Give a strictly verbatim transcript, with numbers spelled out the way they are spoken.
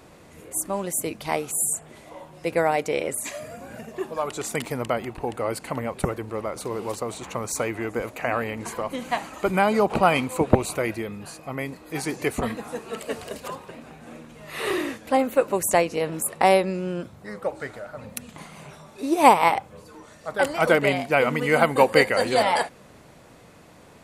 Smaller suitcase, bigger ideas. Well, I was just thinking about you poor guys coming up to Edinburgh, that's all it was. I was just trying to save you a bit of carrying stuff. Yeah. But now you're playing football stadiums. I mean, is it different? Playing football stadiums. Um, You've got bigger, haven't you? Yeah. I don't, I don't mean, no, I mean, you haven't got bigger. Yeah.